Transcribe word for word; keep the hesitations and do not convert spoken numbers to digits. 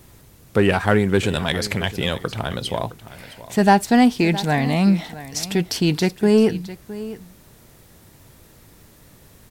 But yeah, how do you envision them, I guess, connecting over time as well? So that's been a huge learning. Strategically,